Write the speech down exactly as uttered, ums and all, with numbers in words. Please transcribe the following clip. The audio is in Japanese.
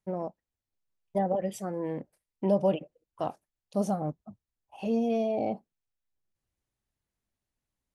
あの、稲丸山登りとか、登山。へえ。